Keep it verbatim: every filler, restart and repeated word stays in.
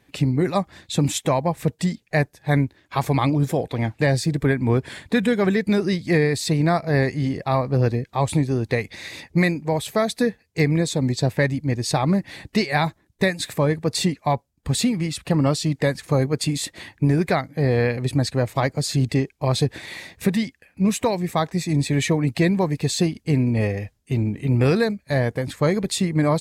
Kim Møller, som stopper, fordi at han har for mange udfordringer. Lad os sige det på den måde. Det dykker vi lidt ned i øh, senere øh, i hvad hedder det, afsnittet i dag. Men vores første emne, som vi tager fat i med det samme, det er Dansk Folkeparti og på sin vis kan man også sige Dansk Folkepartis nedgang, øh, hvis man skal være fræk og sige det også. Fordi nu står vi faktisk i en situation igen, hvor vi kan se en, øh, en, en medlem af Dansk Folkeparti, men også